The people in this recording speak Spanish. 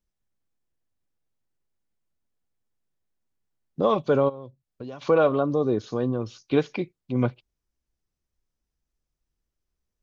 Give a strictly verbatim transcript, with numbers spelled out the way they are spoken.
No, pero ya fuera hablando de sueños, ¿crees que, imag-